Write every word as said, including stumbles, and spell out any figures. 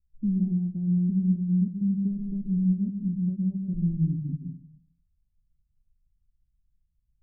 y ahora estamos imaginando un cuerpo armado en forma permanente.